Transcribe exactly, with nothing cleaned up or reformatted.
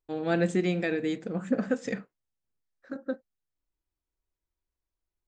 もうマルチリンガルでいいと思いますよ。